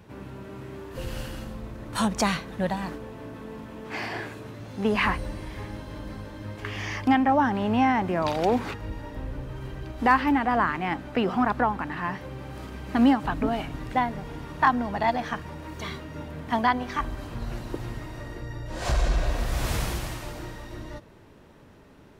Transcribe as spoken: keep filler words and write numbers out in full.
พร้อมจ้ะโรด้าดีค่ะงั้นระหว่างนี้เนี่ยเดี๋ยวด้าให้นาดาหลาเนี่ยไปอยู่ห้องรับรองก่อนนะคะน้ำเมี่ยวฝากด้วยได้เลยตามหนูมาได้เลยค่ะจ้ะทางด้านนี้ค่ะ